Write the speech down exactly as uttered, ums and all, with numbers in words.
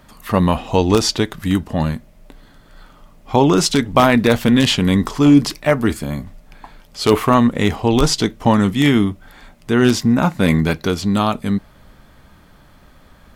from a holistic viewpoint. Holistic, by definition, includes everything. So from a holistic point of view, there is nothing that does not impact.